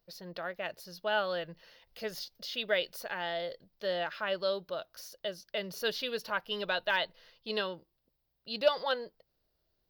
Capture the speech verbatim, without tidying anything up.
and Darget's as well, and because she writes uh, the high-low books, as and so she was talking about that. You know, you don't want